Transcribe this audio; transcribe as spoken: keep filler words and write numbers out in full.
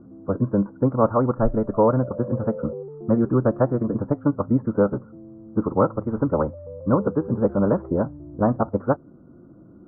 For instance, think about how you would calculate the coordinates of this intersection. Maybe you do it by calculating the intersections of these two circles. This would work, but here's a simpler way. Note that this intersection on the left here lines up exactly